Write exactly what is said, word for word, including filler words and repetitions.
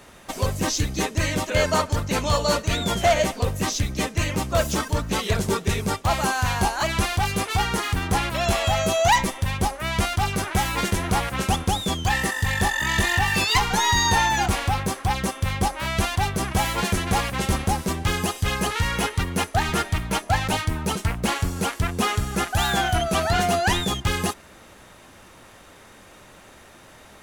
Хлопці шибкі дим, треба бути молодим. Гей, хлопці шибкі дим, хочу бути як Вадим. Опа!